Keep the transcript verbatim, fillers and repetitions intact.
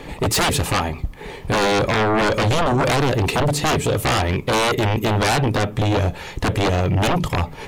et tabserfaring. Øh, og, og lige nu er der en kæmpe tabserfaring af en, en verden, der bliver, der bliver mindre,